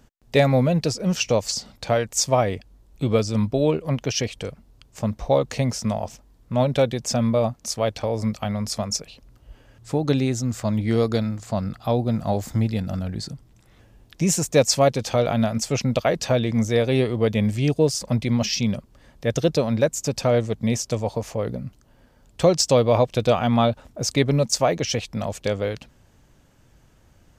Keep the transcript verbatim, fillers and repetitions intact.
Der Moment des Impfstoffs Teil zwei über Symbol und Geschichte von Paul Kingsnorth, neunter Dezember zweitausendeinundzwanzig. Vorgelesen von Jürgen von Augen auf Medienanalyse. Dies ist der zweite Teil einer inzwischen dreiteiligen Serie über den Virus und die Maschine. Der dritte und letzte Teil wird nächste Woche folgen. Tolstoi behauptete einmal, es gebe nur zwei Geschichten auf der Welt.